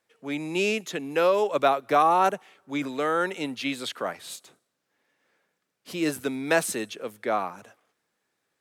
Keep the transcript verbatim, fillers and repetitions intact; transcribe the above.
we need to know about God, we learn in Jesus Christ. He is the message of God.